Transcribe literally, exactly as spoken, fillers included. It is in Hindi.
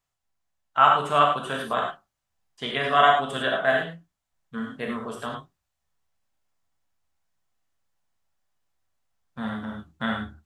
आप पूछो, आप पूछो इस बार। ठीक है, इस बार आप पूछो जरा पहले। हम्म फिर मैं पूछता हूँ। हम्म हम्म हम्म हम्म